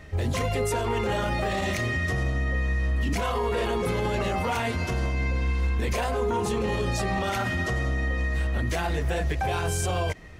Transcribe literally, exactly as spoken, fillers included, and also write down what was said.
And you can tell me nothing, you know that I'm doing it right. 내가 누군지 묻지 마, I'm 달리 된 Picasso.